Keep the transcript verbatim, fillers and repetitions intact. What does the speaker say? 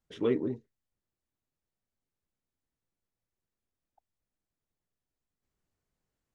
lately.